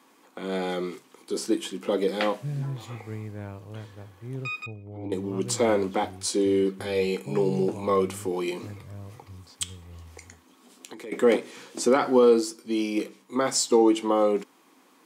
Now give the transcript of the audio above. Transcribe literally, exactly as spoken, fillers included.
Um, just literally plug it out. As you breathe out, let that beautiful warm and it will return back to a normal mode for you. Okay, great. So that was the mass storage mode.